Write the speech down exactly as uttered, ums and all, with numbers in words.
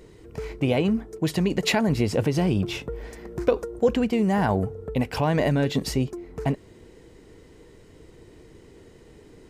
The aim was to meet the challenges of his age. But what do we do now, in a climate emergency